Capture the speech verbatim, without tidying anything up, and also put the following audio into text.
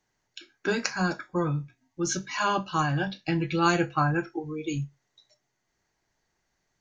Burkhard Grob was a power pilot and a glider pilot already.